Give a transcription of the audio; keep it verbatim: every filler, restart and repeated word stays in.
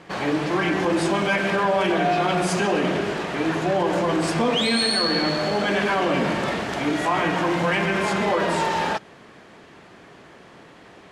In three from Swimback, Carolina, John Stilley. In four from Spokane area, Coleman Allen. In five from Brandon Sports,